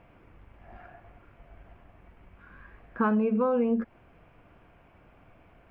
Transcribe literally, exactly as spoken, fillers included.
քանի որ ինքը